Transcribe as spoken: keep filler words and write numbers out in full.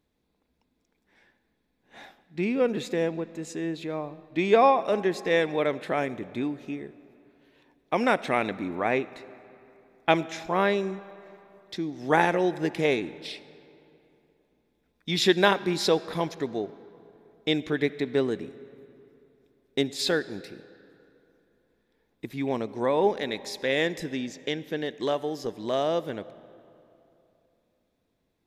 Do you understand what this is, y'all? Do y'all understand what I'm trying to do here? I'm not trying to be right. I'm trying to rattle the cage. You should not be so comfortable in predictability, in certainty. If you want to grow and expand to these infinite levels of love and a